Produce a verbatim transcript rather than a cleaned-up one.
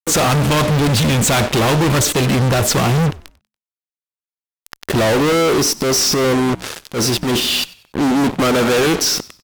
zu antworten, wenn ich Ihnen sage Glaube, was fällt Ihnen dazu ein? Glaube ist das, ähm, dass ich mich mit meiner Welt